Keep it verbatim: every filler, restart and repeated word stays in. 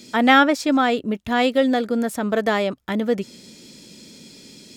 അനാവശ്യമായി മിഠായികൾ നൽകുന്ന സമ്പ്രദായം അനുവദി